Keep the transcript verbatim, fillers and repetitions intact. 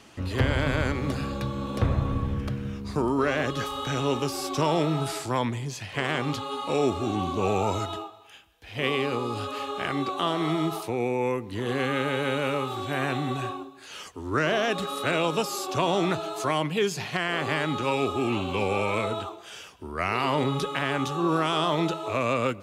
Again, red fell the stone from his hand, O Lord, pale and unforgiven. Red fell the stone from his hand, O Lord, round and round again.